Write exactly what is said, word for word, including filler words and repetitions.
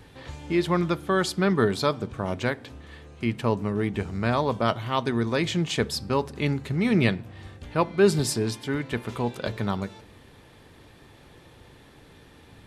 He is one of the first members of the project. He told Marie Duhamel about how the relationships built in communion help businesses through difficult economic